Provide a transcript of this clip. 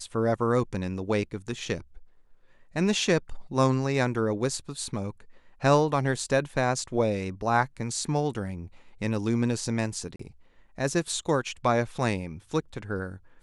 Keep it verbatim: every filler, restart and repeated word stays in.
forever open in the wake of the ship. And the ship, lonely under a wisp of smoke, held on her steadfast way, black and smoldering in a luminous immensity, as if scorched by a flame, flicked at her